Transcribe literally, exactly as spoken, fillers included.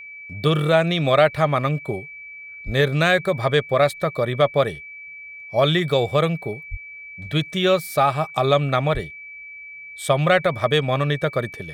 ଦୁର୍‌ରାନୀ ମରାଠାମାନଙ୍କୁ ନିର୍ଣ୍ଣାୟକ ଭାବେ ପରାସ୍ତ କରିବା ପରେ ଅଲୀ ଗୌହରଙ୍କୁ ଦ୍ୱିତୀୟ ଶାହ୍ ଆଲମ ନାମରେ ସମ୍ରାଟ ଭାବେ ମନୋନୀତ କରିଥିଲେ ।